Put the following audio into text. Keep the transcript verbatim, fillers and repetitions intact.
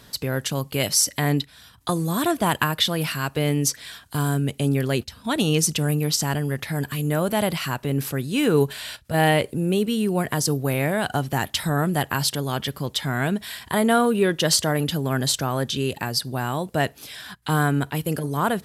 spiritual gifts. And a lot of that actually happens um, in your late twenties during your Saturn return. I know that it happened for you, but maybe you weren't as aware of that term, that astrological term. And I know you're just starting to learn astrology as well, but um, I think a lot of